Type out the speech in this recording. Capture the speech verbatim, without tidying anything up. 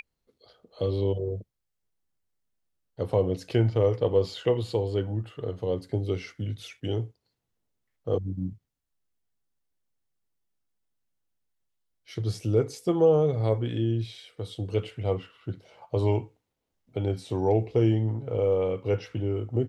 Also, ja, vor allem als Kind halt, aber es, ich glaube, es ist auch sehr gut, einfach als Kind solche Spiele zu spielen. Ähm, ich glaube, das letzte Mal habe ich, was für ein Brettspiel habe ich gespielt? Also, wenn jetzt so Role-Playing, äh, Brettspiele